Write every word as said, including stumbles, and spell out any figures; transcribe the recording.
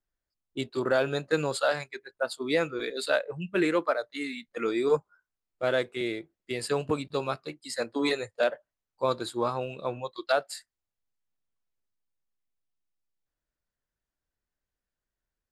y tú realmente no sabes en qué te estás subiendo. O sea, es un peligro para ti y te lo digo para que pienses un poquito más que quizá en tu bienestar cuando te subas a un, a un mototaxi.